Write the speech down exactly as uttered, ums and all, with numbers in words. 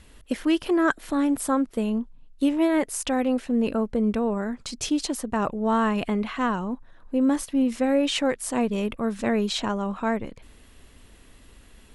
If we cannot find something, even at starting from the open door, to teach us about why and how, we must be very short-sighted or very shallow-hearted.